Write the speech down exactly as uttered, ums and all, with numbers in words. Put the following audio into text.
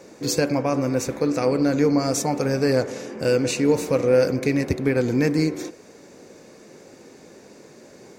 نساق مع بعضنا الناس الكل تعاوننا اليوم. السنتر هذايا مش يوفر إمكانيات كبيرة للنادي.